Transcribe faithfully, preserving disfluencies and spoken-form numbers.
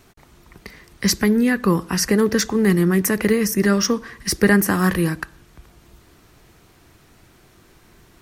Espainiako azken hauteskundeen emaitzak ere ez dira oso esperantzagarriak.